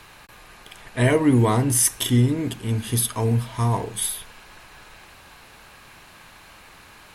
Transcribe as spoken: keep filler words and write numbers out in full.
Everyone's king in his own house.